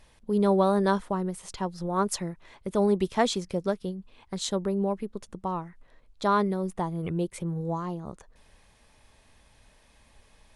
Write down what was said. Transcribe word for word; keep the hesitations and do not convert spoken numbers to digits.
We know well enough why Missus Tubbs wants her. It's only because she's good-looking, and she'll bring more people to the bar. John knows that, and it makes him wild.